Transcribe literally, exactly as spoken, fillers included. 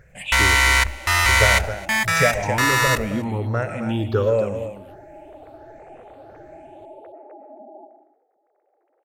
و جهان برای ما معنی دار.